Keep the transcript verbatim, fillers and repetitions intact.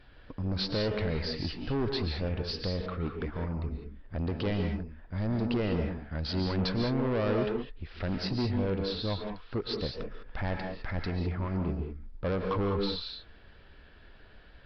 On the staircase he thought he heard a stair creak behind him, and again and again as he went along the road he fancied he heard a soft footstep pad padding behind him. But of course